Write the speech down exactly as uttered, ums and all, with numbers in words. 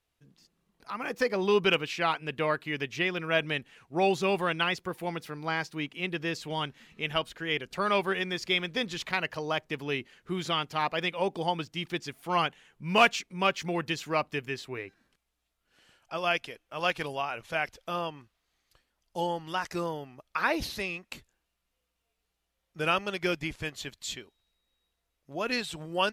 I'm going to take a little bit of a shot in the dark here that Jalen Redmond rolls over a nice performance from last week into this one and helps create a turnover in this game, and then just kind of collectively who's on top. I think Oklahoma's defensive front much, much more disruptive this week. I like it. I like it a lot. In fact, um, um, like, um, I think that I'm going to go defensive too. What is one